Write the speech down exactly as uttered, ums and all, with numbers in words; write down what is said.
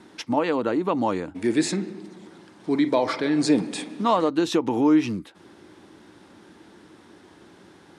Morgen oder übermorgen? Wir wissen, wo die Baustellen sind. Na, das ist ja beruhigend.